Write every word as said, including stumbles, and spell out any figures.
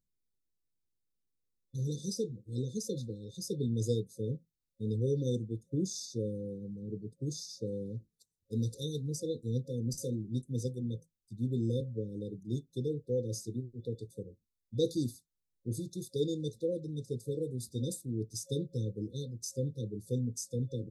على حسب على حسب على حسب المزاج، فاهم؟ يعني هو ما يربطهوش آه، ما يربطهوش آه، انك قاعد مثلا، يعني انت مثلا ليك مزاج انك تجيب اللاب على رجليك كده وتقعد على السرير وتقعد تتفرج، ده كيف. وفي كيف تاني انك تقعد انك تتفرج وسط ناس وتستمتع بالقعده، تستمتع بالفيلم، تستمتع